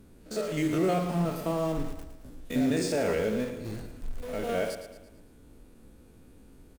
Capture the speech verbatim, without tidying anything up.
So you grew up on a farm in this area? Yeah. Okay.